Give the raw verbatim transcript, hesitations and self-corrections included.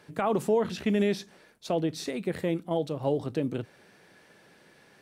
Koude voorgeschiedenis zal dit zeker geen al te hoge temperatuur.